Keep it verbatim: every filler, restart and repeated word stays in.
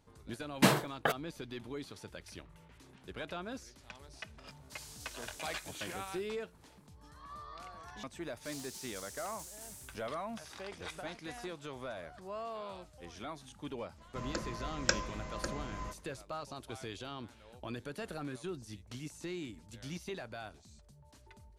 Nous allons voir comment Thomas se débrouille sur cette action. T'es prêt, Thomas? On fait un tir. Tu la feinte de tir, d'accord? J'avance, je feinte le tir du revers. Wow. Et je lance du coup droit. Pas bien ses angles et qu'on aperçoit un petit espace entre ses jambes, on est peut-être en mesure d'y glisser, d'y glisser la balle.